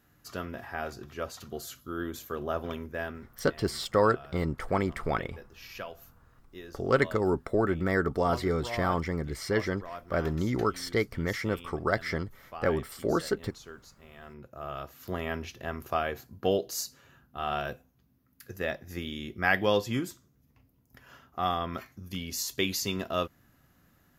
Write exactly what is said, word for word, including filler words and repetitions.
system that has adjustable screws for leveling them. Set to start uh, in twenty twenty. The shelf is Politico reported Mayor de Blasio is challenging a decision by the New York State Commission of Correction that would force it to and uh, flanged M five bolts uh, that the magwells use. Um, the spacing of